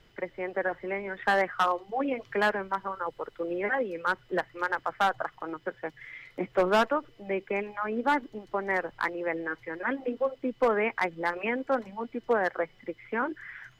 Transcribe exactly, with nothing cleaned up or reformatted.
presidente brasileño ya ha dejado muy en claro en más de una oportunidad, y más la semana pasada tras conocerse estos datos, de que él no iba a imponer a nivel nacional ningún tipo de aislamiento, ningún tipo de restricción